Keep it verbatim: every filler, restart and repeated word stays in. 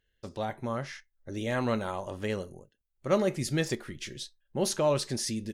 the black marsh, or the Amrun Al of Valenwood. But unlike these mythic creatures, most scholars concede that